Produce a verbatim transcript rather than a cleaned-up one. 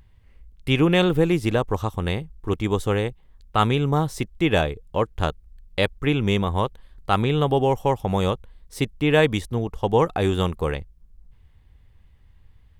তিৰুনেলভেলী জিলা প্ৰশাসনে প্ৰতি বছৰে তামিল মাহ চিট্টিৰাই অৰ্থাৎ এপ্ৰিল-মে মাহত তামিল নৱবৰ্ষৰ সময়ত চিট্টিৰাই বিষ্ণু উৎসৱৰ আয়োজন কৰে।